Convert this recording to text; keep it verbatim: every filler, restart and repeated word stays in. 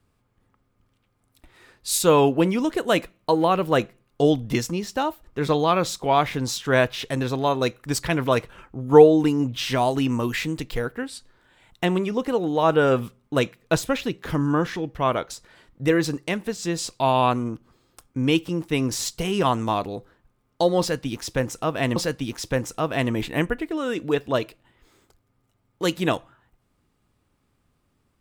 So when you look at like a lot of like old Disney stuff, there's a lot of squash and stretch, and there's a lot of like this kind of like rolling, jolly motion to characters. And when you look at a lot of like, especially commercial products, there is an emphasis on making things stay on model, almost at the expense of anim- almost at the expense of animation, and particularly with like, like you know,